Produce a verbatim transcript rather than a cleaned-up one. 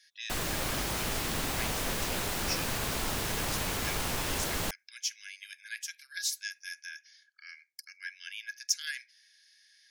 did. A bunch of money into it, and then I took the rest of the, the, the um, of my money, and at the time,